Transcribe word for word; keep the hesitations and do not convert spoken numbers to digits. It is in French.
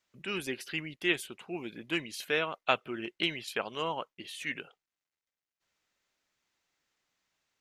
Aux deux extrémités se trouvent des demi-sphères appelées hémisphères nord et sud.